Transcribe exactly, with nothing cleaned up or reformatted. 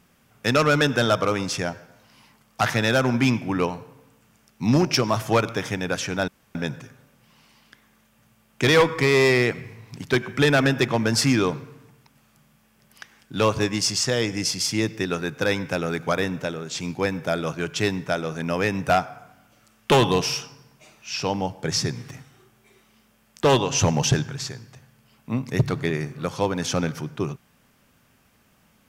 enormemente en la provincia a generar un vínculo mucho más fuerte generacionalmente. Creo que, y estoy plenamente convencido, los de dieciséis, diecisiete, los de treinta, los de cuarenta, los de cincuenta, los de ochenta, los de noventa, todos somos presente. Todos somos el presente. ¿Mm? Esto que los jóvenes son el futuro.